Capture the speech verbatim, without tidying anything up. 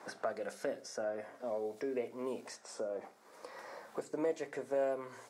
this bugger to fit, so I'll do that next. So with the magic of um,